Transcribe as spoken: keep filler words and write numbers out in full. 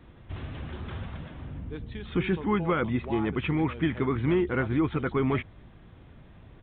Существует два объяснения, почему у шпильковых змей развился такой мощный